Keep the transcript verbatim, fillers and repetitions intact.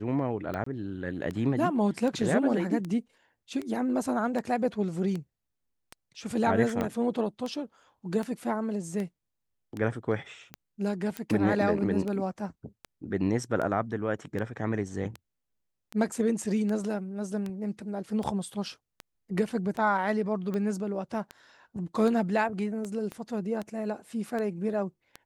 زوما والالعاب ال- القديمه لا دي ما قلتلكش زوما لعبه زي والحاجات دي. دي. شو يعني مثلا عندك لعبة وولفرين، شوف اللعبة نازلة من عارفها. ألفين وتلتاشر والجرافيك فيها عامل ازاي. جرافيك وحش. لا الجرافيك كان من عالي قوي من من بالنسبة لوقتها. بالنسبه للالعاب دلوقتي الجرافيك عامل ازاي؟ ماكس بين ثري نازلة نازلة من امتى، من ألفين وخمستاشر، الجرافيك بتاعها عالي برضو بالنسبة لوقتها. مقارنها بلعب جديد نازلة الفترة دي هتلاقي لا في فرق كبير قوي.